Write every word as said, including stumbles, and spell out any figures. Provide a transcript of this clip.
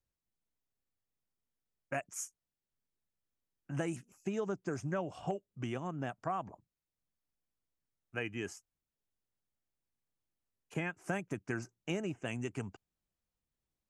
That's, they feel that there's no hope beyond that problem. They just can't think that there's anything that can